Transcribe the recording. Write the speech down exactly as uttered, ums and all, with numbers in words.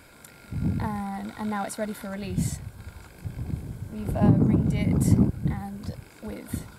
and, and now it's ready for release. We've uh, ringed it and with